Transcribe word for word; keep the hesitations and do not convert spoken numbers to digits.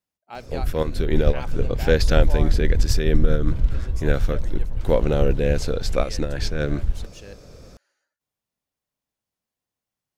on phone to, you know, like the FaceTime thing, so you get to see him, um, you know, for a quarter of an hour a day, so that's nice. Um,